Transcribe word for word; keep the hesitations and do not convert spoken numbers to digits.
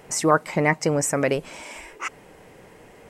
So you are connecting with somebody.